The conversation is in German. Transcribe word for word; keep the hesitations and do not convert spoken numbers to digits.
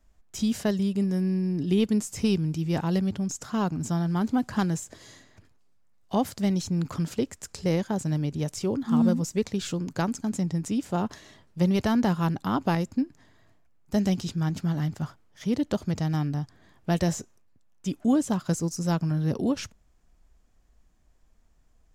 tiefer liegenden Lebensthemen, die wir alle mit uns tragen, sondern manchmal kann es oft, wenn ich einen Konflikt kläre, also eine Mediation habe, mhm. wo es wirklich schon ganz, ganz intensiv war, wenn wir dann daran arbeiten, dann denke ich manchmal einfach, redet doch miteinander, weil das die Ursache sozusagen oder der Ursprung